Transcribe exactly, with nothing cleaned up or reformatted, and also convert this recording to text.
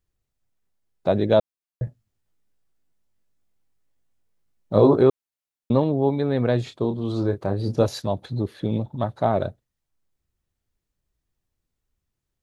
Tá ligado? Eu, eu não vou me lembrar de todos os detalhes da sinopse do filme, mas, cara,